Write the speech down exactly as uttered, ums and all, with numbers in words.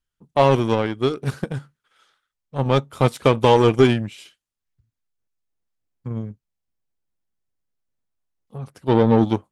Ağrı Dağı'ydı. Ama Kaçkar Dağları da iyiymiş. Hı. Artık olan oldu.